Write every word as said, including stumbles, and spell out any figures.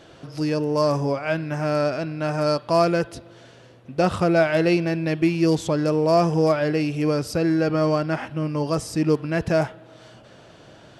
رضي الله عنها أنها قالت: دخل علينا النبي صلى الله عليه وسلم ونحن نغسل ابنته